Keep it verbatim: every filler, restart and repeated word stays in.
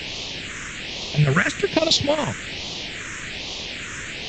And the rest are kind of small.